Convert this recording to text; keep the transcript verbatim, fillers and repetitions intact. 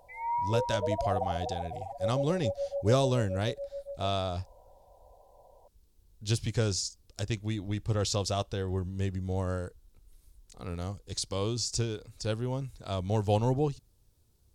let that be part of my identity. And I'm learning. We all learn, right? Uh, just because I think we, we put ourselves out there, we're maybe more, I don't know, exposed to, to everyone, uh, more vulnerable.